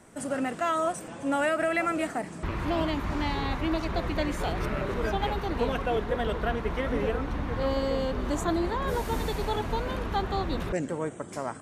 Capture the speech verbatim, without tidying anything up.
Los supermercados, no veo problema en viajar. No, una, una prima que está hospitalizada. Solamente el ¿Cómo ha estado el tema de los trámites? ¿Qué le pidieron? Eh, de sanidad, los trámites que corresponden, están todos bien. Bueno, voy por trabajo.